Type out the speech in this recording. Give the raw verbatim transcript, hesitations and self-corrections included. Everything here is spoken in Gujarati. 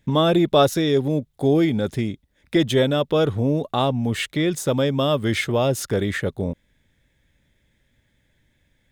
મારી પાસે એવું કોઈ નથી કે જેના પર હું આ મુશ્કેલ સમયમાં વિશ્વાસ કરી શકું.